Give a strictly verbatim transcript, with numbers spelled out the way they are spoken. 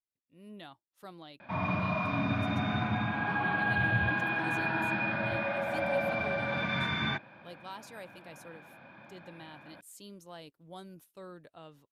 No, from, like, the and then I have a bunch of cousins, and I think I figured out like, last year, I think I sort of did the math, and it seems like one third of